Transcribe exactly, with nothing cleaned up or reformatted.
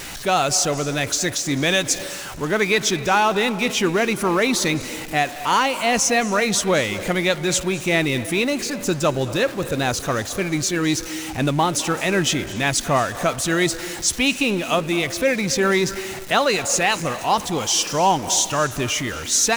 discuss over the next sixty minutes. We're going to get you dialed in, get you ready for racing at I S M Raceway. Coming up this weekend in Phoenix, it's a double dip with the NASCAR Xfinity Series and the Monster Energy NASCAR Cup Series. Speaking of the Xfinity Series, Elliott Sadler off to a strong start this year. Second